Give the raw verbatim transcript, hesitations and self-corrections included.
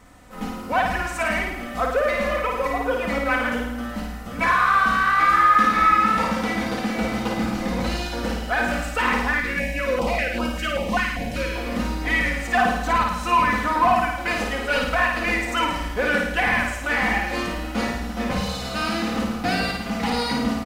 What you say? I tell you, don't go to the diamond. Now! There's a sack hanging in your head with your brains in it. Eating stuffed chop suey, corroded biscuits, and fat meat soup in a gas mask.